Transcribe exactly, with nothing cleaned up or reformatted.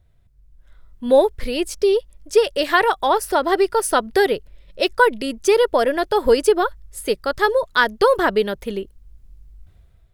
ମୋ ଫ୍ରିଜ୍‌ଟି ଯେ ଏହାର ଅସ୍ୱାଭାବିକ ଶବ୍ଦରେ ଏକ ଡିଜେରେ ପରିଣତ ହୋଇଯିବ, ସେକଥା ମୁଁ ଆଦୌ ଭାବି ନଥିଲି!